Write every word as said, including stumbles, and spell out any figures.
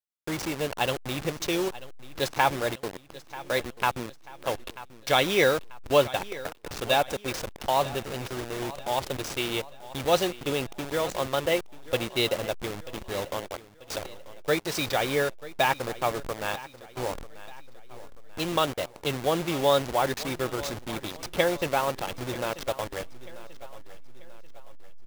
preseason. I don't need him to. I don't need just have him ready for week. Just have right and have him healthy. Jair was that, so that's at least some positive injury news. Awesome to see. He wasn't doing two drills on Monday, but he did end up doing two drills on Wednesday. So great to see Jair back and recovered from that. In Monday, in one v ones, wide receiver versus D B, Carrington Valentine, who was matched up on Rams.